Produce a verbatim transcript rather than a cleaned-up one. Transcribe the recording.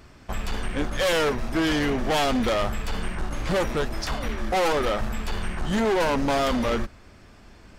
In every wonder, perfect order, you are my